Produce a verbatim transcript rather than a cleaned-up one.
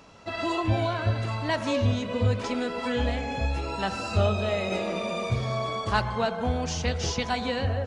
Pour moi, la vie libre qui me plaît, la forêt. À quoi bon chercher ailleurs?